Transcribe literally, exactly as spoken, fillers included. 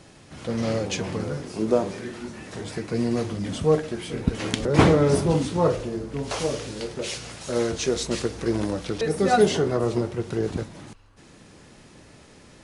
Это на ЧП, да? Да. То есть это не на доме сварки, все это. Это дом сварки, дом сварки, это э, частный предприниматель. Это совершенно разные предприятия.